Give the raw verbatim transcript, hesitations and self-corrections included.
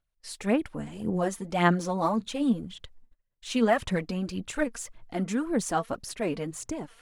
Straightway was the damsel all changed. She left her dainty tricks and drew herself up straight and stiff.